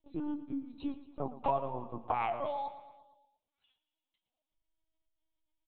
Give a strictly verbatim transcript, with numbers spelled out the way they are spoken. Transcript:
Soon it's just the bottom of the barrel.